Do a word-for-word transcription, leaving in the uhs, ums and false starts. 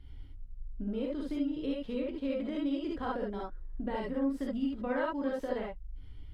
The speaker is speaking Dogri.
में तुसें गी एह् खेढ खेढदे नेईं दिक्खा करनां। बैकग्राउंड संगीत बड़ा पुरअसर ऐ!